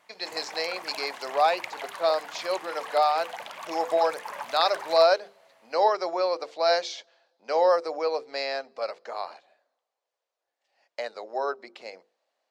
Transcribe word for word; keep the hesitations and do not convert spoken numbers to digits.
In his name, he gave the right to become children of God, who were born not of blood, nor the will of the flesh, nor the will of man, but of God. And the Word became